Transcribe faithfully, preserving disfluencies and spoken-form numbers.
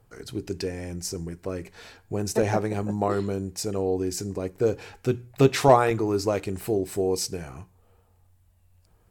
with the dance and with like Wednesday having a moment and all this, and like the the the triangle is like in full force now.